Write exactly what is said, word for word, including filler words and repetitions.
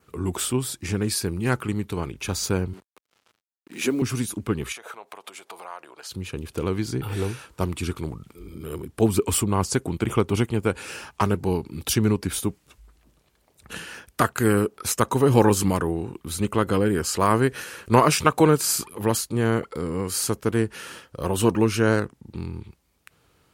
luxus, že nejsem nějak limitovaný časem, že můžu říct úplně všechno, protože to v rádiu nesmíš ani v televizi. Ano. Tam ti řeknu pouze osmnáct sekund, rychle to řekněte, anebo tři minuty vstup. Tak z takového rozmaru vznikla Galerie slávy. No až nakonec vlastně se tedy rozhodlo, že